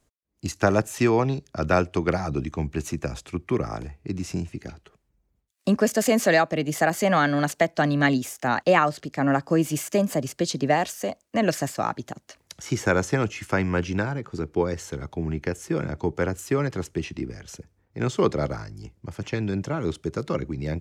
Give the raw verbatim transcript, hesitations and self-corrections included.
Installazioni ad alto grado di complessità strutturale e di significato. In questo senso le opere di Saraceno hanno un aspetto animalista e auspicano la coesistenza di specie diverse nello stesso habitat. Sì, Saraceno ci fa immaginare cosa può essere la comunicazione, la cooperazione tra specie diverse. E non solo tra ragni, ma facendo entrare lo spettatore, quindi anche